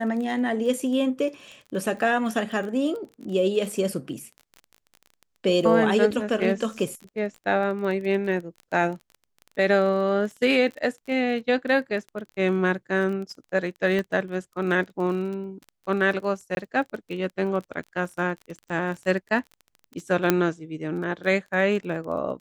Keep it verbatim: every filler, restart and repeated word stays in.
la mañana, al día siguiente lo sacábamos al jardín y ahí hacía su pis. Oh, Pero hay otros entonces sí perritos que es, sí. sí estaba muy bien educado. Pero sí, es que yo creo que es porque marcan su territorio tal vez con algún, con algo cerca, porque yo tengo otra casa que está cerca y solo nos divide una reja y luego